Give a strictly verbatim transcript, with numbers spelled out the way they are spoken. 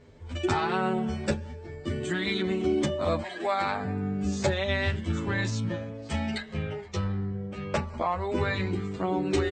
I'm dreaming of a white Santa Christmas, far away from where